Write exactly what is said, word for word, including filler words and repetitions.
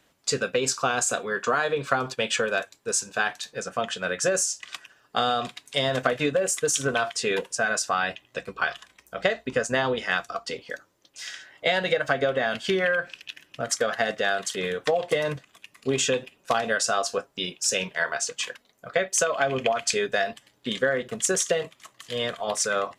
to the base class that we're deriving from to make sure that this in fact is a function that exists. Um, and if I do this, this is enough to satisfy the compiler, okay? Because now we have update here. And again, if I go down here, let's go ahead down to Vulkan, we should find ourselves with the same error message here, okay? So I would want to then be very consistent and also